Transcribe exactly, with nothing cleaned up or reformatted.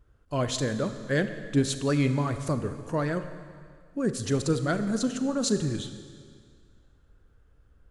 I stand up and, displaying my thunder, cry out, "It's just as Madam has assured us it is."